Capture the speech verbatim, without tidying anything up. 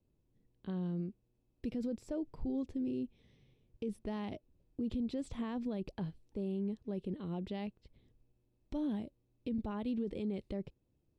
Um, because what's so cool to me is that we can just have like a thing, like an object, but embodied within it, there